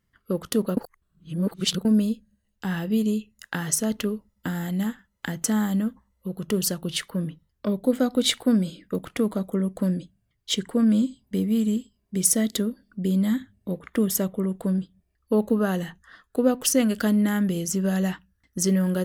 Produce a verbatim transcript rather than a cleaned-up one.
okutuuka ku emu okubishatu kikumi, abiri, asatu, ana, ataano okutuusa ku kikumi. Okuva ku kikumi okutuuka ku lukumi. Kikumi, bibiri, bisatu, bina okutuusa ku lukumi. Okubala kuba kusengeka nnamba ezibala zino nga